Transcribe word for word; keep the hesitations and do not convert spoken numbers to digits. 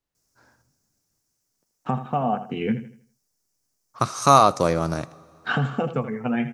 はっはーっていう。はっはーとは言わない。はっはーとは言わない。